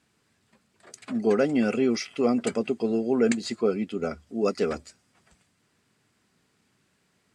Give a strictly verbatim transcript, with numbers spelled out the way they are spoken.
Goraño herri hustuan topatuko dugu lehenbiziko egitura, uhate bat.